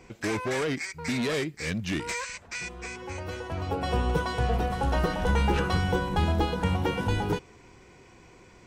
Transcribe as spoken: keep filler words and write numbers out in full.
four four eight B A N G.